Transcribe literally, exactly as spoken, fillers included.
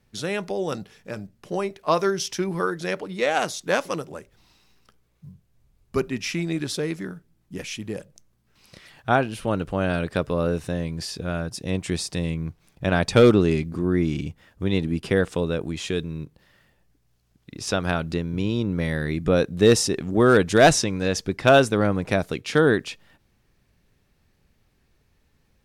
example and, and point others to her example? Yes, definitely. But did she need a Savior? Yes, she did. I just wanted to point out a couple other things. Uh, it's interesting, and I totally agree. We need to be careful that we shouldn't somehow demean Mary, but this we're addressing this because the Roman Catholic Church